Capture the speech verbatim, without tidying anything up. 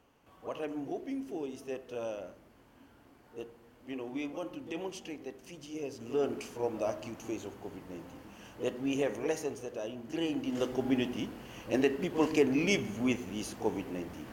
What I'm hoping for is that, uh, that you know, we want to demonstrate that Fiji has learned from the acute phase of COVID nineteen, that we have lessons that are ingrained in the community and that people can live with this COVID nineteen.